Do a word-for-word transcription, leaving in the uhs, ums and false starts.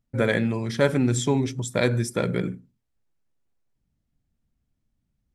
ده لأنه شايف إن السوق مش مستعد يستقبله.